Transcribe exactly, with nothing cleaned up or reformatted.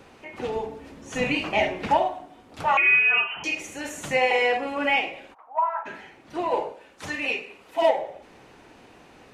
two, three, and four, five, six, seven, eight. one, two, three, four.